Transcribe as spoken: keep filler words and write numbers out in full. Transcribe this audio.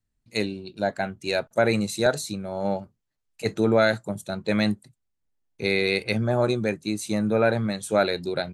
el- la cantidad para iniciar, sino que tú lo hagas constantemente. Eh, es mejor invertir cien dólares mensuales durante